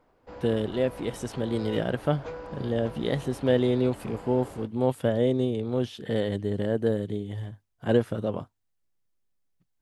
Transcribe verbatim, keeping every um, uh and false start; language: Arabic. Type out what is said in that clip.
اللي هي في احساس ماليني دي عارفها، اللي هي في احساس ماليني وفي خوف ودموع في عيني مش قادر اداريها، عارفها طبعا.